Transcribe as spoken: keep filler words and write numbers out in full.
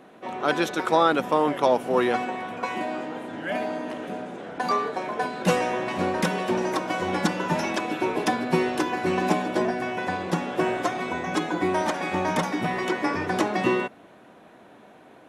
I just declined a phone call for you. You ready?